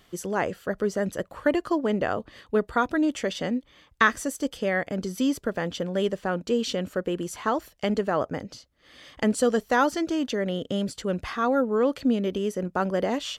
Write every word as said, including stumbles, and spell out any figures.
life represents a critical window where proper nutrition, access to care, and disease prevention lay the foundation for babies' health and development. And so the Thousand Day Journey aims to empower rural communities in Bangladesh